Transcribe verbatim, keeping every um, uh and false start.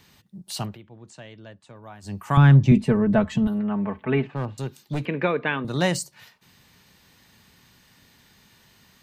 Some people would say it led to a rise in crime due to a reduction in the number of police officers. We can go down the list.